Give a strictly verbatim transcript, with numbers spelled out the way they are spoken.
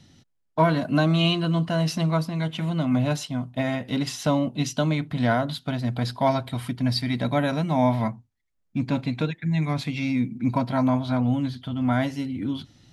Olha, na minha ainda não tá nesse negócio negativo, não, mas é assim, ó, é, eles são, eles estão meio pilhados, por exemplo, a escola que eu fui transferida agora, ela é nova, então tem todo aquele negócio de encontrar novos alunos e tudo mais, e os,